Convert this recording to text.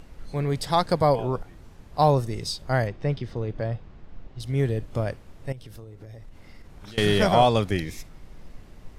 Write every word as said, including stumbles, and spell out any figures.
when we talk about all, r all of these. All right, thank you, Felipe. He's muted, but thank you, Felipe. Yeah, yeah, yeah all of these.